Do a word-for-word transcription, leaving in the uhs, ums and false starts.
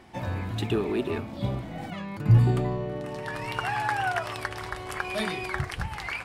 to do what we do. Thank you.